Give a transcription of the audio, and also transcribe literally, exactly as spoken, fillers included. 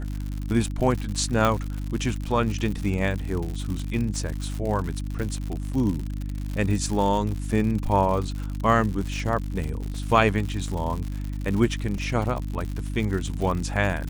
with his pointed snout, which is plunged into the ant-hills whose insects form its principal food, and his long, thin paws, armed with sharp nails, five inches long, and which can shut up like the fingers of one's hand.